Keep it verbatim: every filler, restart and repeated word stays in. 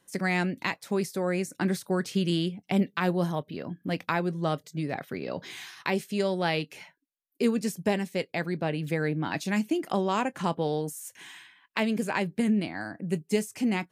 Instagram at Toy Stories underscore T D, and I will help you. Like, I would love to do that for you. I feel like it would just benefit everybody very much. And I think a lot of couples, I mean, because I've been there, the disconnect